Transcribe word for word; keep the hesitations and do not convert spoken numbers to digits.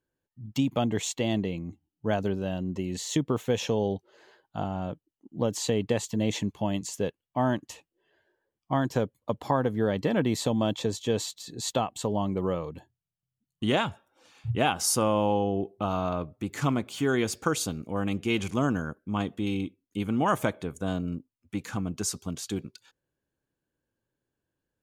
deep understanding rather than these superficial, uh, let's say, destination points that aren't aren't a, a part of your identity so much as just stops along the road. Yeah. Yeah. So uh, become a curious person or an engaged learner might be even more effective than become a disciplined student.